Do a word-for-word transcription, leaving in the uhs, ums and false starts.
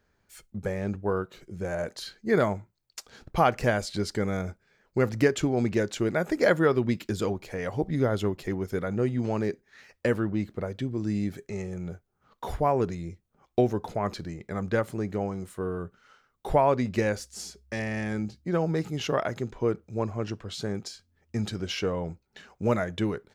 band work that, you know, the podcast just gonna, we have to get to it when we get to it. And I think every other week is okay. I hope you guys are okay with it. I know you want it every week, but I do believe in quality over quantity. And I'm definitely going for quality guests and, you know, making sure I can put one hundred percent into the show when I do it.